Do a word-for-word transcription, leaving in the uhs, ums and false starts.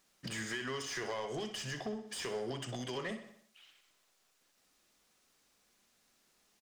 Du vélo sur route, du coup? Sur route goudronnée?